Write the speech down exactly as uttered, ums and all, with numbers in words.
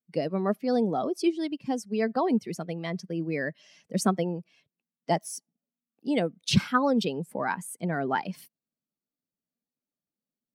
good. When we're feeling low, it's usually because we are going through something mentally. We're there's something that's, you know, challenging for us in our life.